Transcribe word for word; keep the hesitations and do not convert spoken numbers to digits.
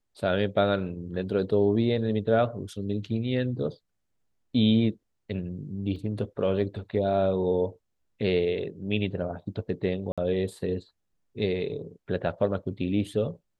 O sea, a mí me pagan dentro de todo bien en mi trabajo, que son mil quinientos, y en distintos proyectos que hago, eh, mini trabajitos que tengo a veces, eh, plataformas que utilizo.